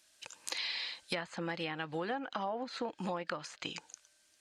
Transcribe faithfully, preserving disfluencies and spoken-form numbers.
Ja sam Marijana Buljan, a ovo su moji gosti.